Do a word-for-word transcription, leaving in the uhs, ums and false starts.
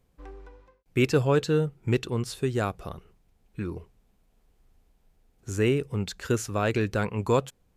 Bete heute mit uns für Japan. Lu. See und Chris Weigel danken Gott